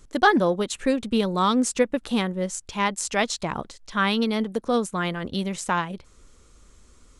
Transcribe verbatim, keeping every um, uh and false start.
The bundle, which proved to be a long strip of canvas, Tad stretched out, tying an end of the clothesline on either side.